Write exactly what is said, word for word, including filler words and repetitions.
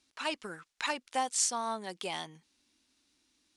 Piper, pipe that song again.